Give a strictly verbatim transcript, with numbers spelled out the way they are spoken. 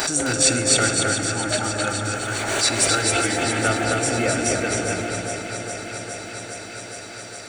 This is the city started starting to city started to